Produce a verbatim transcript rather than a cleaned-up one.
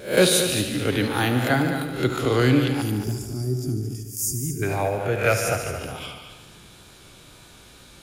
Östlich über dem Eingang bekrönt ein Dachreiter mit Zwiebelhaube das Satteldach.